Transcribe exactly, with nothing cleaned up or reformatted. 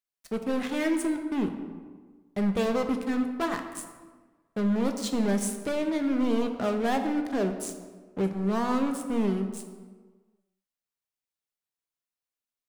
with her hands and feet, and they will become flax, from which she must spin and weave eleven coats with long sleeves.